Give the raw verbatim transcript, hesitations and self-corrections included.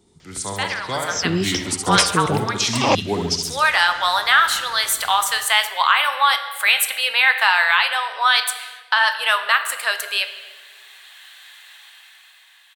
Florida, while a nationalist, also says, well, I don't want France to be America, or I don't want, uh, you know, Mexico to be